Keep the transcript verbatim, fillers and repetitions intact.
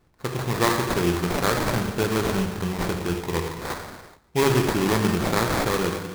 Kako smo započeli s meditacijom, predlažem da promišljate već prošlo. Ulazite u dom meditacije,